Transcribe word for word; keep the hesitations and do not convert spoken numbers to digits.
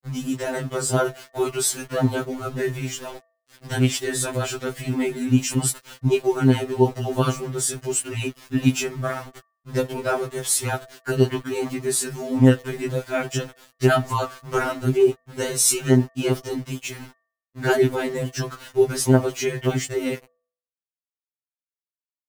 Не дарен пазар, който света някога бе виждал. Дали ще е за вашата фирма или личност, никога не е било по-важно да се построи личен бранд. Да продавате в свят, където клиентите се двоумят преди да харчат, трябва бранда ви да е силен и автентичен. Гари Вайнерчук обяснява, че той ще е